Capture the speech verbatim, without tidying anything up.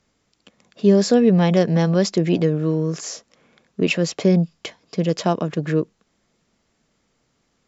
he also reminded members to read the rules which was pinned to the top of the group